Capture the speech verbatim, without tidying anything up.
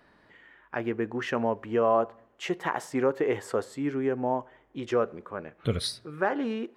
اگه به گوش ما بیاد چه تأثیرات احساسی روی ما ایجاد میکنه. درست. ولی